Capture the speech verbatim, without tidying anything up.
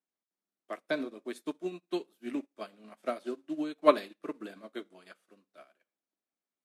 Partendo da questo punto, sviluppa in una frase o due qual è il problema che vuoi affrontare.